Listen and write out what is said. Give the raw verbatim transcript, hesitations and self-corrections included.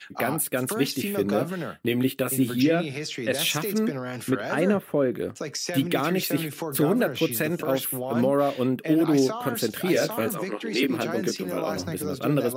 ganz, ganz wichtig finde, nämlich, dass sie hier es schaffen, mit einer Folge, die gar nicht sich zu hundert Prozent auf Mora und Odo konzentriert, weil es auch noch eine Nebenhandlung gibt und weil auch noch ein bisschen was anderes